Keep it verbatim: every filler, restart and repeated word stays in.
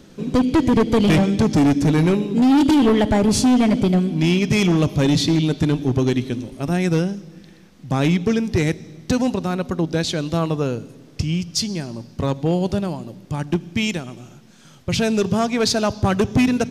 തെറ്റുതിരുത്തലിനും നീതിയിലുള്ള പരിശീലനത്തിനും നീതിയിലുള്ള പരിശീലനത്തിനും ഉപകരിക്കുന്നു. അതായത് ബൈബിളിൻ്റെ ഏറ്റവും പ്രധാനപ്പെട്ട ഉദ്ദേശം എന്താണത്? ടീച്ചിങ് ആണ്, പ്രബോധനമാണ്, പഠിപ്പീരാണ്. പക്ഷേ നിർഭാഗ്യവശാൽ ആ പഠിപ്പീരിൻ്റെ